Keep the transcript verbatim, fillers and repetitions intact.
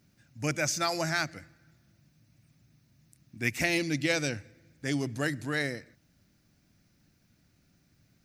But that's not what happened. They came together. They would break bread.